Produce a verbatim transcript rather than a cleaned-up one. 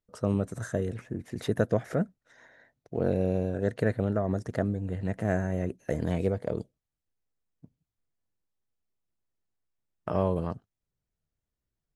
أقصى ما تتخيل، في, في الشتاء تحفة. وغير كده كمان لو عملت كامبينج هناك هي- يعني هيعجبك أوي. اه